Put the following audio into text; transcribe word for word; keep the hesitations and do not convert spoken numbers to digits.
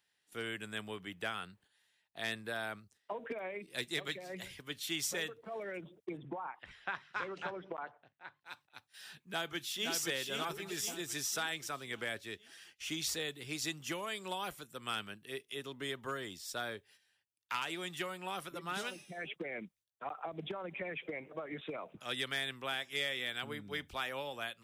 food, and then we'll be done. And um, okay, uh, yeah, okay. But, but she said favorite color is, is black. Favorite color is black. No, but she no, said, but she, and I think this, this is saying something about you. She said he's enjoying life at the moment. It, it'll be a breeze. So, are you enjoying life at the I'm moment? A Johnny Cash fan. I'm a Johnny Cash fan. How about yourself? Oh, you're Man in Black. Yeah, yeah. No, mm. we we play all that.